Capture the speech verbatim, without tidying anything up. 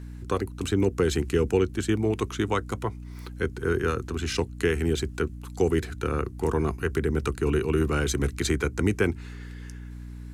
tai niin tämmöisiin nopeisiin geopoliittisiin muutoksiin vaikkapa, et, ja tämmöisiin shokkeihin, ja sitten covid, tämä koronaepidemia toki oli, oli hyvä esimerkki siitä, että miten